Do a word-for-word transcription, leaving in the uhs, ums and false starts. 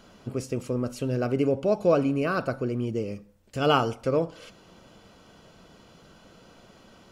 questa informazione, la vedevo poco allineata con le mie idee. Tra l'altro